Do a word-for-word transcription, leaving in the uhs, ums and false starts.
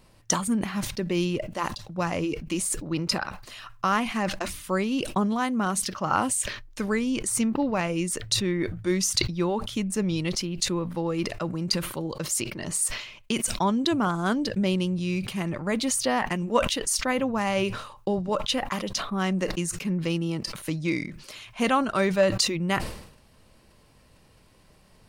doesn't have to be that way this winter. I have a free online masterclass, three simple ways to boost your kids' immunity to avoid a winter full of sickness. It's on demand, meaning you can register and watch it straight away or watch it at a time that is convenient for you. Head on over to nat